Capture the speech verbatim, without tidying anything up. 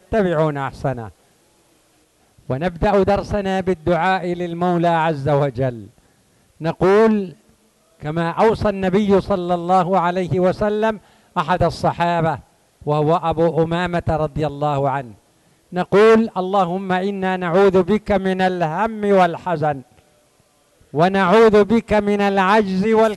اتبعون أحسنه. ونبدأ درسنا بالدعاء للمولى عز وجل. نقول كما أوصى النبي صلى الله عليه وسلم أحد الصحابة وهو أبو أمامة رضي الله عنه، نقول اللهم إنا نعوذ بك من الهم والحزن، ونعوذ بك من العجز والكسل،